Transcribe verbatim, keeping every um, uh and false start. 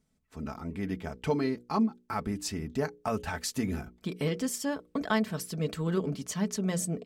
Von der Angelika Thome am A B C der Alltagsdinge. Die älteste und einfachste Methode, um die Zeit zu messen,